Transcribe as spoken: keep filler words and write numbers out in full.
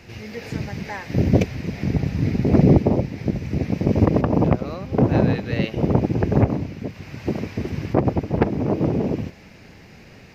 Pindot sa mata. Oh, bye bye.